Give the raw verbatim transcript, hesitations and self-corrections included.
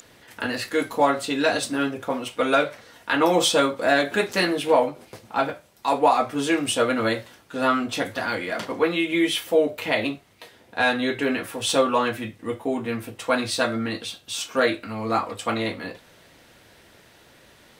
and it's good quality, let us know in the comments below. And also, uh, good thing as well, I've, I, well, I presume so anyway, because I haven't checked it out yet, but when you use four K, and you're doing it for so long, if you're recording for twenty-seven minutes straight and all that, or twenty-eight minutes,